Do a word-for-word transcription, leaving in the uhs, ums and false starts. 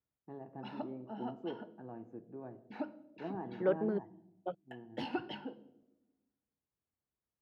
นั่นแหละ ทำกินเองคุ้มสุด อร่อยสุดด้วย แล้วอาหาร แล้ลด มือ วอาหาร อา